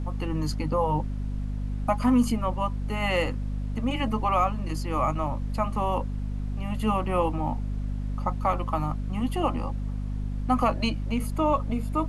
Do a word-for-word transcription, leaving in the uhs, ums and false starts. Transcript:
思ってるんですけど、坂道登って、で、見るところあるんですよ。あの、ちゃんと入場料もかかるかな。入場料なんかリ、リフト、リフト